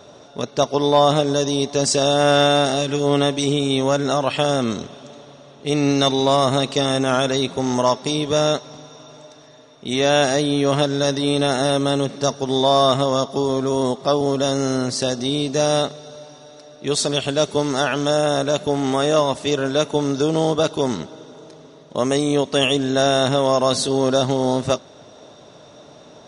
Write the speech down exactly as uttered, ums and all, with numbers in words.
واتقوا الله الذي تساءلون به والأرحام إن الله كان عليكم رقيبا. يا أيها الذين آمنوا اتقوا الله وقولوا قولا سديدا يصلح لكم أعمالكم ويغفر لكم ذنوبكم، ومن يطع الله ورسوله فقد